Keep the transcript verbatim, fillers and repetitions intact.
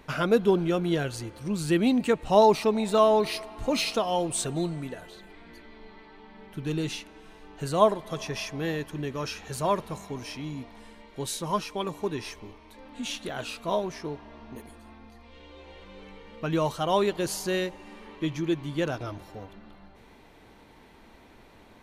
همه دنیا میارزید، رو زمین که پاشو میذاشت پشت آسمون میلرزید. تو دلش هزار تا چشمه، تو نگاش هزار تا خورشید، قصه هاش مال خودش بود، هیچکی اشکاشو نمیدید. ولی آخرای قصه یه جور دیگه رقم خورد.